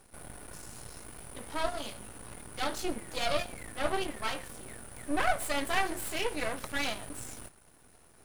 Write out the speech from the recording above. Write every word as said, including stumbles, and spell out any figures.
Napoleon, don't you get it? Nobody likes you. Nonsense, I'm the savior of France.